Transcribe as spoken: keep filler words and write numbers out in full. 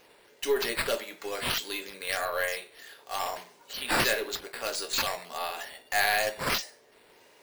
George H W. Bush leaving the I R A. Um, he said it was because of some uh, ads